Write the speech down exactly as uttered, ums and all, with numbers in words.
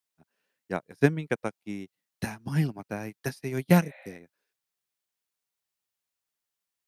Ja ja se minkä takia tää maailma, tää ei tässä ei oo järkeä.